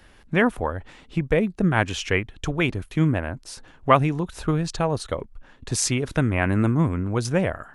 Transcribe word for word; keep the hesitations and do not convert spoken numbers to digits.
Therefore, he begged the magistrate to wait a few minutes while he looked through his telescope to see if the Man in the Moon was there.